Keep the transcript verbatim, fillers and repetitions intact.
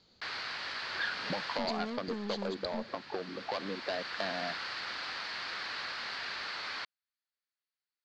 មកខអត់ទៅទុកអីដល់សង្គមគាត់មានតែការ